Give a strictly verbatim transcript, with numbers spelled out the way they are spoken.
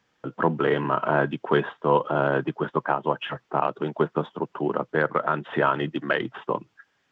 il problema eh, di, questo, eh, di questo caso accertato in questa struttura per anziani di Maidstone.